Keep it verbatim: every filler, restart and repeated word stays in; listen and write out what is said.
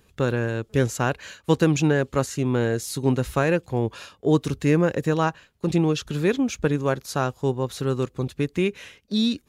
para pensar. Voltamos na próxima segunda-feira com outro tema. Até lá, continua a escrever-nos para eduardo sá arroba observador ponto pt e